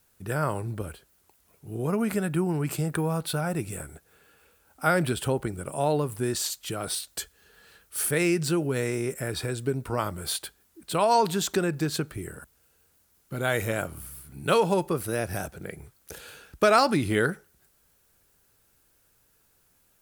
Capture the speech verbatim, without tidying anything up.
down, but what are we going to do when we can't go outside again? I'm just hoping that all of this just fades away as has been promised. It's all just going to disappear. But I have no hope of that happening. But I'll be here.